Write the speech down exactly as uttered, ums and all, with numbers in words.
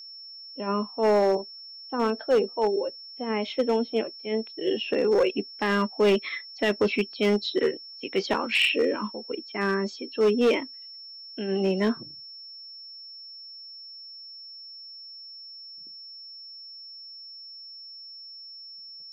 然后上完课以后，我在市中心有兼职，所以我一般会再过去兼职几个小时，然后回家写作业。嗯，你呢？